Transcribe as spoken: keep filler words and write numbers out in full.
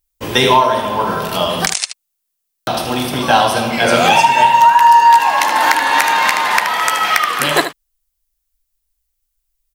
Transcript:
They are in order of twenty-three thousand as of yesterday.